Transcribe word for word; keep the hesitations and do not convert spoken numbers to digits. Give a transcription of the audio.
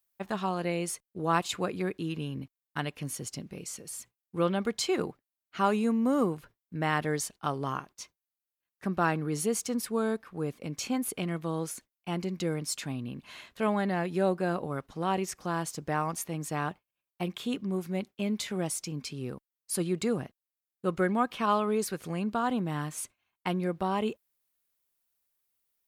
the holidays, watch what you're eating on a consistent basis. Rule number two, how you move matters a lot. Combine resistance work with intense intervals and endurance training. Throw in a yoga or a Pilates class to balance things out and keep movement interesting to you, so you do it. You'll burn more calories with lean body mass, and your body